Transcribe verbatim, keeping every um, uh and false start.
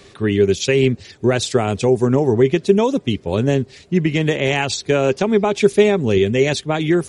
or the same restaurants over and over. We get to know the people. And then you begin to ask, uh, tell me about your family. And they ask about your